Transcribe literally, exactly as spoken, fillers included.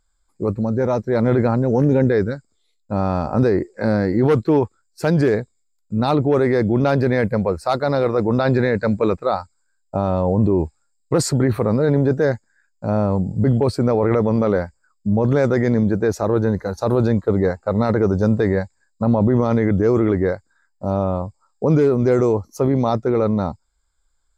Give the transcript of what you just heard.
ಇವತ್ತು ಮಧ್ಯರಾತ್ರಿ ಹನ್ನೆರಡು ಹನ್ನೆರಡು ಒಂದು ಗಂಟೆ ಇದೆ. ಅಂದರೆ ಇವತ್ತು ಸಂಜೆ ನಾಲ್ಕೂವರೆಗೆ ಗುಂಡಾಂಜನೇಯ ಟೆಂಪಲ್, ಸಾಕಾನಗರದ ಗುಂಡಾಂಜನೇಯ ಟೆಂಪಲ್ ಹತ್ರ ಒಂದು ಪ್ರೆಸ್ ಬ್ರೀಫರ್, ಅಂದರೆ ನಿಮ್ಮ ಜೊತೆ ಬಿಗ್ ಬಾಸಿಂದ ಹೊರಗಡೆ ಬಂದಮೇಲೆ ಮೊದಲನೇದಾಗಿ ನಿಮ್ಮ ಜೊತೆ ಸಾರ್ವಜನಿಕ ಸಾರ್ವಜನಿಕರಿಗೆ, ಕರ್ನಾಟಕದ ಜನತೆಗೆ, ನಮ್ಮ ಅಭಿಮಾನಿಗಳ ದೇವರುಗಳಿಗೆ ಒಂದು ಒಂದೆರಡು ಸವಿ ಮಾತುಗಳನ್ನು